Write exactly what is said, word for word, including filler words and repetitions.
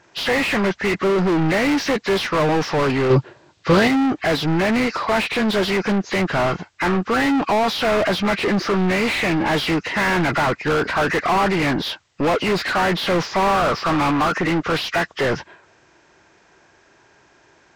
conversation with people who may fit this role for you. Bring as many questions as you can think of, and bring also as much information as you can about your target audience, what you've tried so far from a marketing perspective.